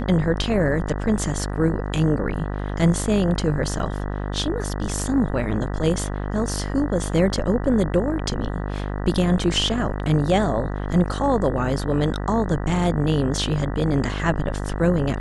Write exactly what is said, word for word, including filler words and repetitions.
In her terror, the princess grew angry, and saying to herself, "She must be somewhere in the place, else who was there to open the door to me?" began to shout and yell and call the wise woman all the bad names she had been in the habit of throwing at